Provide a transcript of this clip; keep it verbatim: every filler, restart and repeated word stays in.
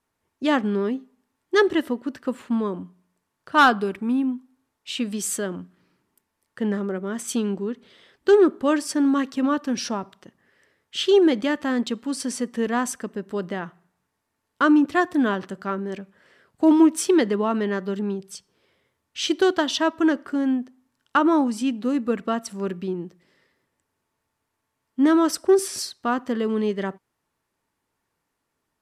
Iar noi ne-am prefăcut că fumăm, că adormim și visăm. Când am rămas singuri, domnul Pearson m-a chemat în șoaptă și imediat a început să se târască pe podea. Am intrat în altă cameră, cu o mulțime de oameni adormiți, și tot așa până când am auzit doi bărbați vorbind. Ne-am ascuns în spatele unei drapeluri.